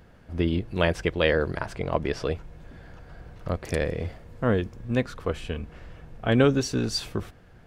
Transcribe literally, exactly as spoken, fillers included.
the landscape layer masking, obviously. Okay. All right, next question. I know this is for